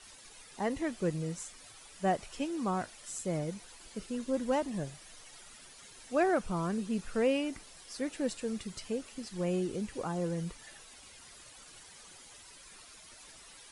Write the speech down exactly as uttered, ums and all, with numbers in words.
and her goodness that King Mark said that he would wed her. Whereupon he prayed Sir Tristram to take his way into Ireland,